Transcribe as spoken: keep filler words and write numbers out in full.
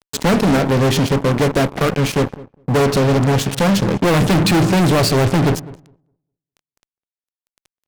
strengthen that relationship or get that partnership built a little more substantially? Well, I think two things, Russell. I think it's